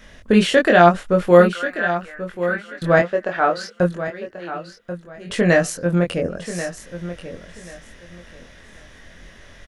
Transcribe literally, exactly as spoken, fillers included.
But he shook it off before he shook it off before his wife at the house of wife at the house of patroness of Michaelis.